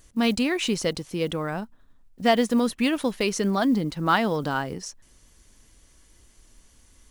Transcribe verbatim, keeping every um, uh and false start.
"My dear," she said to Theodora, "that is the most beautiful face in London to my old eyes."